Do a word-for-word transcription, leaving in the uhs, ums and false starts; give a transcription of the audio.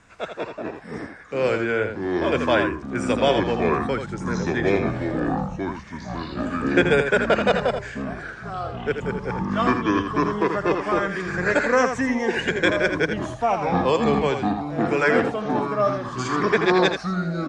O nie, ale fajnie. Jest zabawa, bo chodź, to jest najważniejsze. Ja nie zakopałem, więc rekreacyjnie bić szpadę. O to chodzi. Kolega. Rekreacyjnie